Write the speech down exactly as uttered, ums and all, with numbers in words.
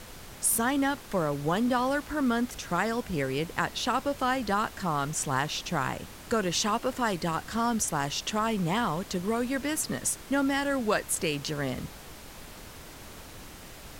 Sign up for a one dollar per month trial period at shopify.com slash try. Go to shopify.com slash try now to grow your business, no matter what stage you're in.